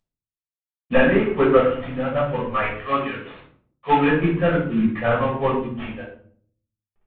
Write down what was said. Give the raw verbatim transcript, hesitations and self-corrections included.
La ley fue patrocinada por Mike Rogers, congresista republicano por Virginia.